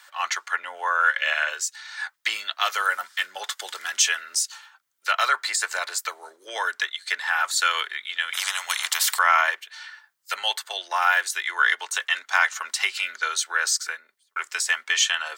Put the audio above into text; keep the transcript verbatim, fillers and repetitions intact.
entrepreneur, as being other in, in multiple dimensions. The other piece of that is the reward that you can have. So, you know, even in what you described, the multiple lives that you were able to impact from taking those risks and sort of this ambition of